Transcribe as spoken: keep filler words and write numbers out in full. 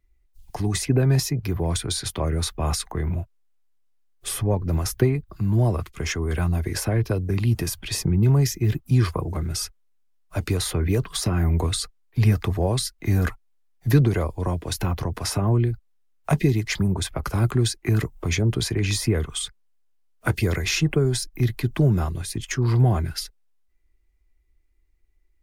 klausydamėsi gyvosios istorijos pasakojimų. Suvokdamas tai, nuolat prašiau Ireną Veisaitę dalytis prisiminimais ir įžvalgomis apie Sovietų Sąjungos, Lietuvos ir Vidurio Europos teatro pasaulį, apie reikšmingus spektaklius ir pažintus režisierius, apie rašytojus ir kitų meno sričių žmonės.